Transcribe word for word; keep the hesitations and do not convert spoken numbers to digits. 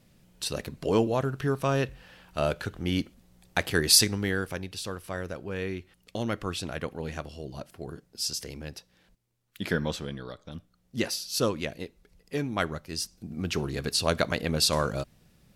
so that I can boil water to purify it. Uh, cook meat. I carry a signal mirror if I need to start a fire that way. On my person, I don't really have a whole lot for sustainment. You carry most of it in your ruck then? Yes. So yeah, it, in my ruck is the majority of it. So I've got my M S R uh,